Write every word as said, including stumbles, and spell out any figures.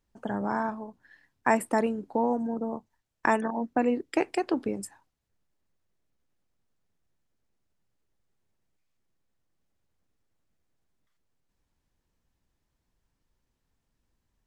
trabajo, a estar incómodo, a no salir. ¿Qué, qué tú piensas?